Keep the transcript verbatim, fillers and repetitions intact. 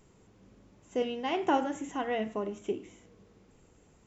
seventy nine thousand six hundred and forty six